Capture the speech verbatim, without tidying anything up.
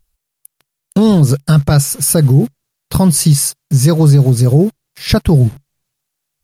onze impasse Sagot, trente-six, zéro zéro zéro, Châteauroux